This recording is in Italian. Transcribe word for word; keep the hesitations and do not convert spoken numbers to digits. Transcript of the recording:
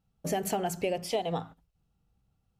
senza una spiegazione, ma